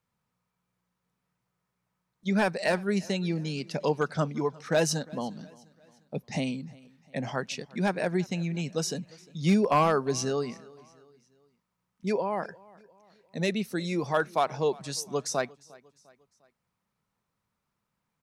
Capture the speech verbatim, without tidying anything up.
You have everything you need to overcome your present moment of pain and hardship. You have everything you need. Listen, you are resilient. You are. And maybe for you, hard-fought hope just looks like